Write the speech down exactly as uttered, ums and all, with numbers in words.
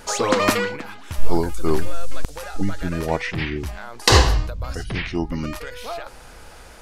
So, hello Phil, we've been watching you. I think you'll be